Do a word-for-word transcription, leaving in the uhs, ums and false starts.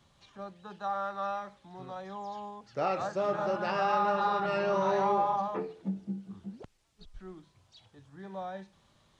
Shraddadana Munayo Shraddadana Munayo. This truth is realized